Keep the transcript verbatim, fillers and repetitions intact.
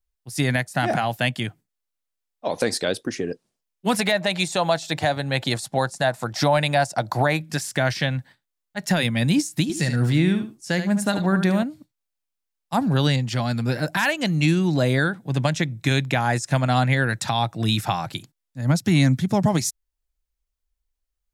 We'll see you next time, yeah. pal. Thank you. Oh, thanks, guys. Appreciate it. Once again, thank you so much to Kevin Mickey of Sportsnet for joining us. A great discussion. I tell you, man, these these interview segments that we're doing, I'm really enjoying them. Adding a new layer with a bunch of good guys coming on here to talk Leaf hockey. It must be, and people are probably